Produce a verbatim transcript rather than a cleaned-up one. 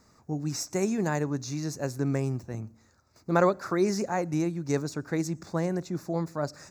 Will we stay united with Jesus as the main thing? No matter what crazy idea you give us or crazy plan that you form for us,